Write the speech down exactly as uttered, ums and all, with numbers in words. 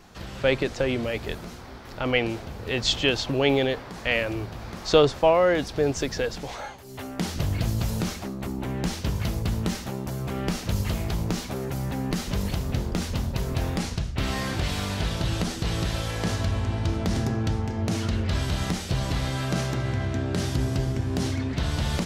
Fake it till you make it. I mean, it's just winging it, and so far it's been successful.